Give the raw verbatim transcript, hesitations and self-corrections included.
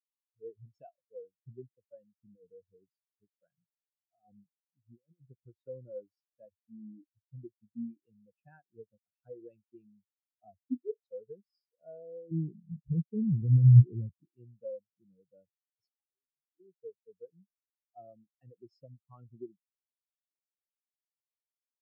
himself or convince the friend to murder his his friend. Um, one of the personas that he pretended to be in the chat was like a high-ranking uh, Secret Service um, person, a woman like in the you know the for, for Britain, um, and it was some convoluted.